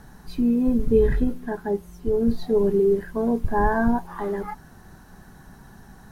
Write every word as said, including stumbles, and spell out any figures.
Effectuer des réparations sur les remparts à la